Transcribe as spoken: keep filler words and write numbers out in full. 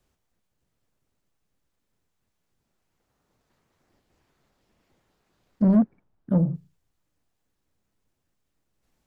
응? 어.